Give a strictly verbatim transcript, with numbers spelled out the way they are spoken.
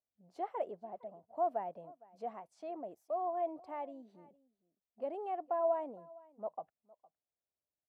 Jihar Ibadan ko Badin jiha ce mai tsohon tarihi. Garin Yarbawa ne maƙwabta